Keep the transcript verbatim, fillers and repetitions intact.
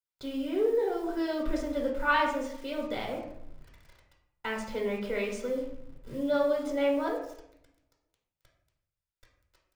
Do you know who presented the prize this field day? Asked Henry curiously. Know what his name was?